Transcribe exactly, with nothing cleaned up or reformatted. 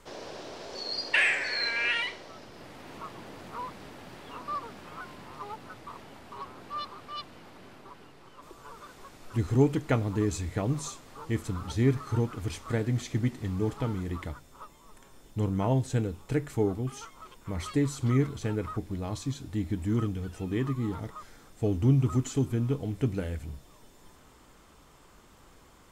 De grote Canadese gans heeft een zeer groot verspreidingsgebied in Noord-Amerika. Normaal zijn het trekvogels, maar steeds meer zijn er populaties die gedurende het volledige jaar voldoende voedsel vinden om te blijven.